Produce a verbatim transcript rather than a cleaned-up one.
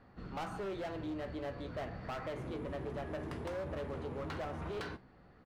masa yang dinanti-nantikan. Pakai sikit tenaga jantan kita, try goncang-goncang sikit.